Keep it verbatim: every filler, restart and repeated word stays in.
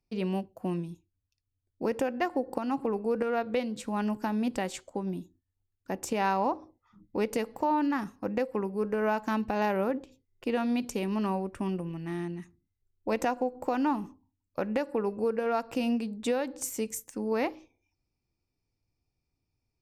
bbiri mu kkumi. Wetodde ku kkono ku luguudo lwa Ben Kiwanuka mita kikumi. Kati awo wete koona odde ku luguudo lwa Kampala Road kilomita emu n'obutundu munaana. Weta ku kkono odde ku luguudo lwa King George sixth Way